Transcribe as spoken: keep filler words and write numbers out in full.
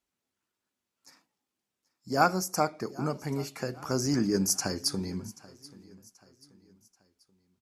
Jahrestag der Unabhängigkeit Brasiliens teilzunehmen.